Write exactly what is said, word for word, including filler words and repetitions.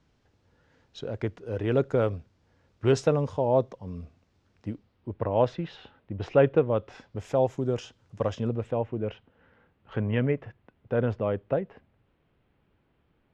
So ek het 'n redelike blootstelling gehad aan die operasies, die besluite wat bevelvoerders, operasionele bevelvoerders geneem het tydens daai tyd.